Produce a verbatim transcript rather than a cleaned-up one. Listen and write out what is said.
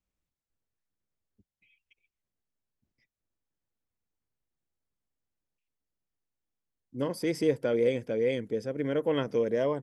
No, sí, sí, está bien, está bien. Empieza primero con la tubería de agua.